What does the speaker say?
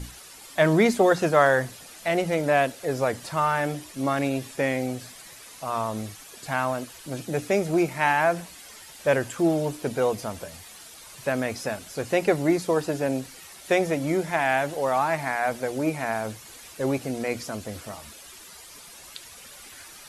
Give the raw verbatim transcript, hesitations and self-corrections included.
And resources are anything that is like time, money, things, um, talent, the, the things we have that are tools to build something, if that makes sense. So think of resources and things that you have or I have that we have that we can make something from.